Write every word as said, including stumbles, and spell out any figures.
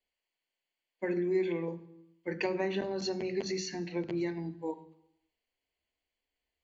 Per lluir-lo, perquè el vegen les amigues i se'n reguien un poc.